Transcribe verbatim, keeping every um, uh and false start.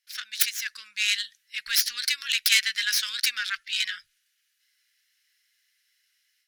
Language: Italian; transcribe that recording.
Fa amicizia con Bill e quest'ultimo gli chiede della sua ultima rapina.